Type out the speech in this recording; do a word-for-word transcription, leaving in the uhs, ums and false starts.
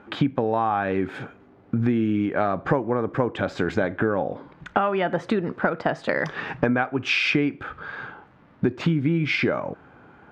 keep alive the uh, pro one of the protesters, that girl. Oh, yeah, the student protester. And that would shape the T V show.